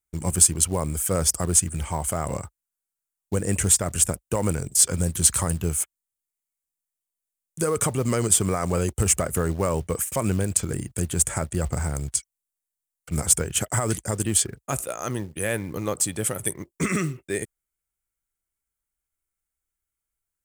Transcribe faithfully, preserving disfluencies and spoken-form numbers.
obviously was one. The first, I was even half hour, went in to establish that dominance, and then just kind of, there were a couple of moments from Milan where they pushed back very well, but fundamentally they just had the upper hand from that stage. How did, how did you see it? I, th- I mean, yeah, not too different. I think the